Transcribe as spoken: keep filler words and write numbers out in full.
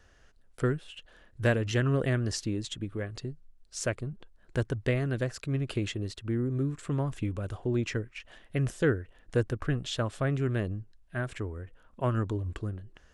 First, that a general amnesty is to be granted. Second, that the ban of excommunication is to be removed from off you by the Holy Church. And third, that the prince shall find your men, afterward, honourable employment.